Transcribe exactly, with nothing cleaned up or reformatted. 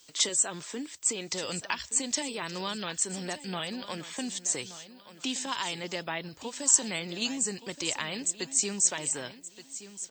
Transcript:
am fünfzehnten und achtzehnten Januar neunzehnhundertneunundfünfzig. Die Vereine der beiden professionellen Ligen sind mit D eins bzw.